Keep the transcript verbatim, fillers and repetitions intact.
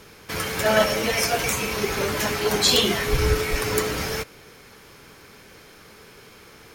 La batería suele ser cultivada en China.